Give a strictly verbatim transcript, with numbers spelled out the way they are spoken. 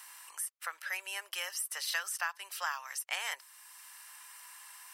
From premium gifts to show-stopping flowers and